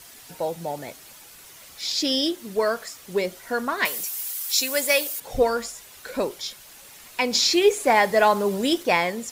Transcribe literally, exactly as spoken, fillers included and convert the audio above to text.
moment. She works with her mind. She was a course coach. And she said that on the weekends,